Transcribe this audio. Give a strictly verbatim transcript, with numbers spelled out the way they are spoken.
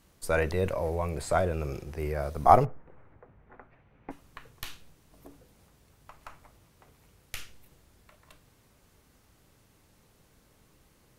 that I did all along the side and the, the, uh, the bottom.